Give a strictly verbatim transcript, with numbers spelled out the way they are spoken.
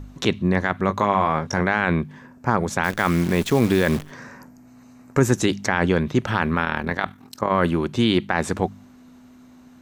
กิจนะครับแล้วก็ทางด้านภาคอุตสาหกรรมในช่วงเดือนพฤศจิกายนที่ผ่านมานะครับก็อยู่ที่ แปดสิบหก